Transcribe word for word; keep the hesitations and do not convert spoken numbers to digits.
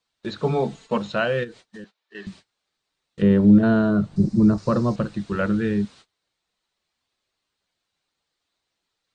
Es como forzar el- el- el, eh, una, una forma particular de...